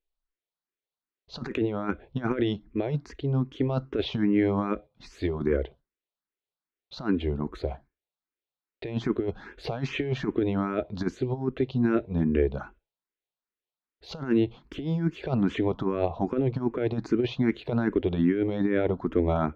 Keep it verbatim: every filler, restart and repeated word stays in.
その時にはやはり毎月の決まった収入は必要である。さんじゅうろくさい。転職、再就職には絶望的な年齢だ。さらに金融機関の仕事は他の業界で潰しが効かないことで有名であることが